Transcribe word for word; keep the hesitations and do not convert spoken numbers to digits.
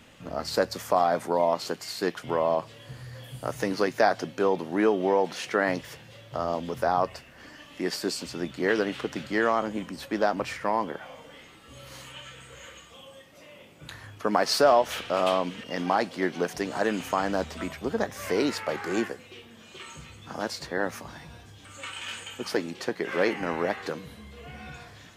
uh, sets of five raw, sets of six raw, uh, things like that to build real-world strength um, without the assistance of the gear. Then he'd put the gear on and he'd be that much stronger. For myself um, and my geared lifting, I didn't find that to be true. Look at that face by David. Oh, that's terrifying. Looks like he took it right in the rectum.